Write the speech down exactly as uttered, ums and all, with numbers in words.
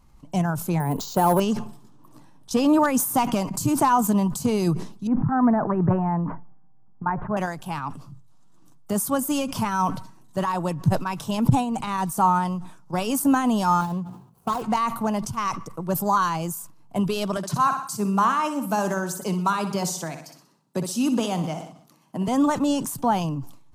interference, shall we? January second, two thousand two, you permanently banned my Twitter account. This was the account that I would put my campaign ads on, raise money on, fight back when attacked with lies, and be able to talk to my voters in my district. But you banned it. And then let me explain.